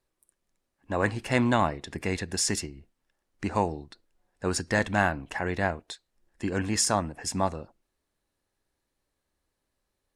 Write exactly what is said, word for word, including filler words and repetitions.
Now when he came nigh to the gate of the city, behold, there was a dead man carried out, the only son of his mother.